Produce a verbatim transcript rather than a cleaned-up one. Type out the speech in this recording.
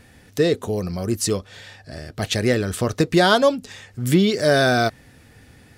con Maurizio eh, Pacciariello al fortepiano. Vi eh,